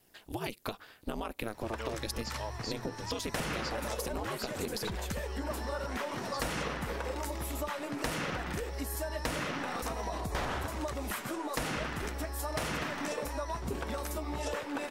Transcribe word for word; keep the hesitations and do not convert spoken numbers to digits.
Vaikka nämä markkinakorot oikeasti niin kuin, tosi tärkeästi, ne on negatiivisia.